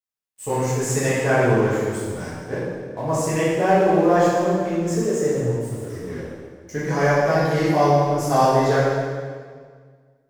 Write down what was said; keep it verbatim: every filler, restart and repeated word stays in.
Sonuçta sineklerle uğraşıyorsun belki de. Ama sineklerle uğraşmanın kendisi de seni mutsuz ediyor. Çünkü hayattan keyif almanı sağlayacak